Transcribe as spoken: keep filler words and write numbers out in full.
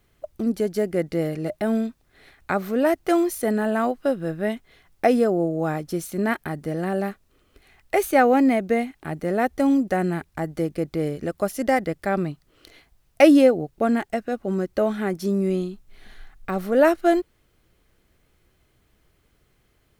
Ŋudzedze geɖe le eŋu. Avula te ŋu sena lãwo ƒe ʋeʋẽ eye wòwɔa dzesi na adela la. Esia wɔnɛ be adela te ŋu dana ade geɖe le kɔsiɖa ɖeka me eye wòkpɔna eƒe ƒometɔwo hã dzi nyuie. Avula ƒe